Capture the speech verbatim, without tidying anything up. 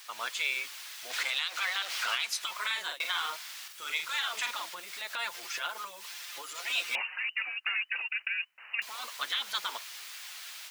आमची मुखेल्यांकडल्यान कांयच तोखणाय जाली ना तरीकय आमच्या कंपनीतले कांय हुशार लोक अजूनय अजाप जाता म्हाका.